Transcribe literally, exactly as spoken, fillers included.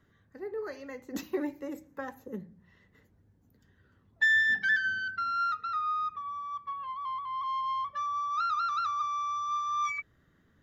I don't know what you're meant to do with this button.